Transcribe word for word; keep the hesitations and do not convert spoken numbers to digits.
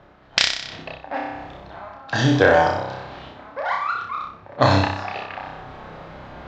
I think they're out. Oh.